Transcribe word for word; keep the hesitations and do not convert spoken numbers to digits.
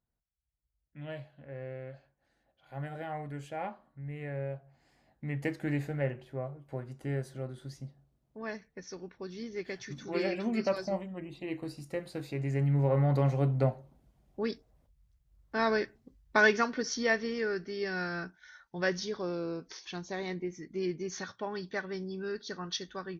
Ouais, euh, je ramènerai un ou deux chats, mais, euh, mais peut-être que des femelles, tu vois, pour éviter euh, ce genre de soucis. Ouais, qu'elles se reproduisent et qu'elles tuent tous Ouais, les, j'avoue tous que j'ai les pas trop oiseaux. envie de modifier l'écosystème, sauf s'il y a des animaux vraiment dangereux dedans. Oui. Ah ouais. Par exemple, s'il y avait euh, des, euh, on va dire, euh, pff, j'en sais rien, des, des, des serpents hyper venimeux qui rentrent chez toi